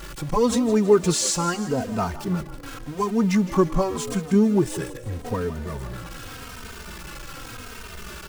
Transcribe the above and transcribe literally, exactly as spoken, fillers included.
Supposing we were to sign that document, what would you propose to do with it? Inquired the governor.